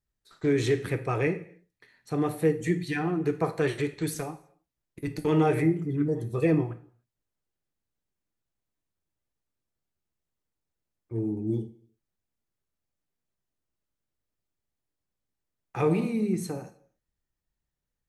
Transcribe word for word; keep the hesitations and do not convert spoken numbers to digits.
ce que j'ai préparé. Ça m'a fait du bien de partager tout ça. Et ton avis, il m'aide vraiment. Oui. Ah oui, ça,